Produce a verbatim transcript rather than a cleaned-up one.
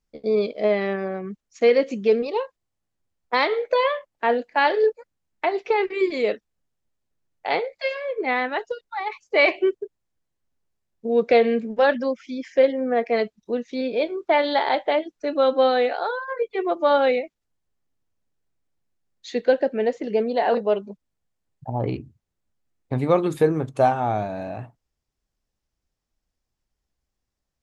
إيه، آم، سيدتي الجميلة، أنت الكلب الكبير، أنت نعمة وإحسان. وكان برضو في فيلم كانت بتقول فيه أنت اللي قتلت بابايا، آه يا بابايا. شكرا، كانت من الناس الجميلة قوي برضو. ده حقيقي. كان في برضو الفيلم بتاع